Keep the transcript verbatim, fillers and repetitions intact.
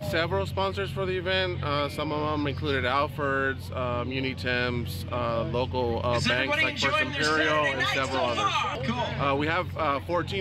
Several sponsors for the event. Uh, some of them included Alfred's, um, Unitemps, uh, local uh, banks like First Imperial, and several others. Uh, we have uh, fourteen